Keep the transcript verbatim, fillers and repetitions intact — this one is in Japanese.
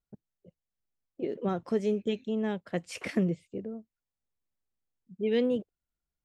いう、まあ、個人的な価値観ですけど、自分に